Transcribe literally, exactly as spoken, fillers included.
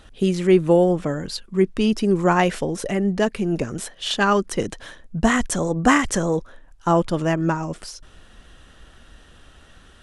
His revolvers, repeating rifles, and ducking guns shouted, "Battle! Battle!" out of their mouths.